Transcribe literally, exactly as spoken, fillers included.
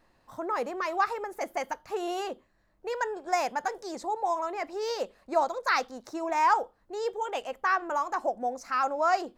เขาหน่อยได้ไหมว่าให้มันเสร็จเสร็จสักทีนี่มันเลทมาตั้งกี่ชั่วโมงแล้วเนี่ยพี่โยต้องจ่ายกี่คิวแล้วนี่พวกเด็กเอ็กต้ามาร้องแต่หกโมงเช้านะเว้ย